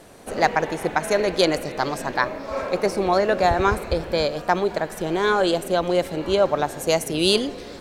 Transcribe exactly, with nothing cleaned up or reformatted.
La participación de quienes estamos acá. Este es un modelo que además este, está muy traccionado y ha sido muy defendido por la sociedad civil.